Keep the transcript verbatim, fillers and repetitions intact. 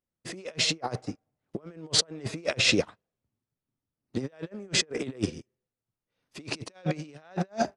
في الشيعة ومن مصنفي الشيعة، لذا لم يشر إليه في كتابه هذا